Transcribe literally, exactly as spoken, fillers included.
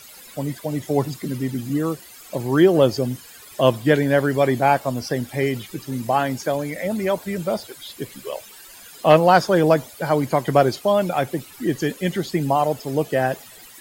twenty twenty-four is going to be the year of realism, of getting everybody back on the same page between buying, selling, and the L P investors, if you will. Uh, and lastly, I like how we talked about his fund. I think it's an interesting model to look at